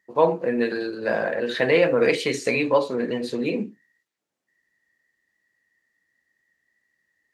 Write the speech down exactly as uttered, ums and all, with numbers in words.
هم إن ال الخلية ما بقتش تستجيب أصلًا للأنسولين.